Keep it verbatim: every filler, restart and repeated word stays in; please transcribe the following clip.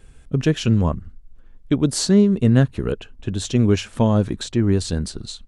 Objection one. It would seem inaccurate to distinguish five exterior senses.